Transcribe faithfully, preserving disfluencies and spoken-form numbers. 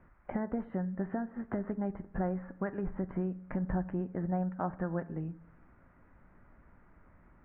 In addition, the census-designated place, Whitley City, Kentucky, is named after Whitley.